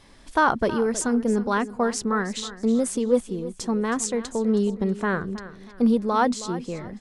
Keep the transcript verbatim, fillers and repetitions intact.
Thought but you were sunk in the Black Horse Marsh, and Missy with you, till master told me you'd been found, and he'd lodged you here.